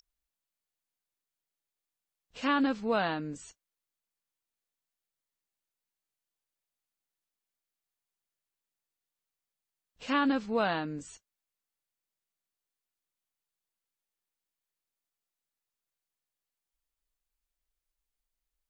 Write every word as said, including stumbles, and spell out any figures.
Can of worms. Can of worms.